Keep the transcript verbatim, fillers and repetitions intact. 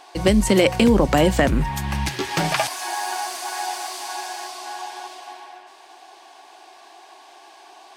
Frecvențele Europa F M.